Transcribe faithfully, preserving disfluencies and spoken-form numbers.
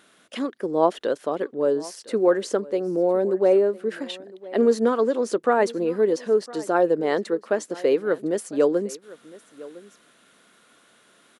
Count Galofta thought it was to order something more in the way of refreshment, and was not a little surprised when he heard his host desire the man to request the favor of Miss Yoland's